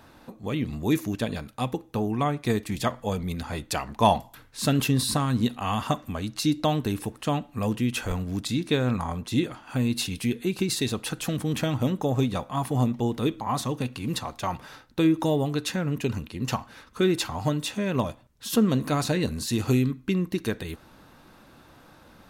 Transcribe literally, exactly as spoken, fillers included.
委員會負責人阿卜杜拉嘅住宅外面係站崗，身穿沙爾瓦克米茲當地服裝、留住長鬍子嘅男子係持住 A K 四十七 衝鋒槍，響過去由阿富汗部隊把守嘅檢查站對過往嘅車輛進行檢查。佢哋查看車內，詢問駕駛人士去邊啲嘅地方。